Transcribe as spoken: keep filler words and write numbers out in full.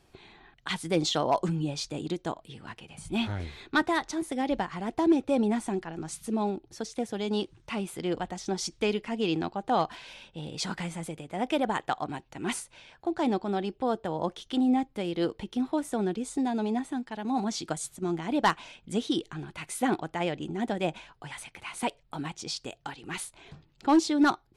発電所を運営しているというわけですね、はい、またチャンスがあれば改めて皆さんからの質問、そしてそれに対する私の知っている限りのことを、えー、紹介させていただければと思ってます。今回のこのリポートをお聞きになっている北京放送のリスナーの皆さんからももしご質問があれば、ぜひあのたくさんお便りなどでお寄せください。お待ちしております。今週の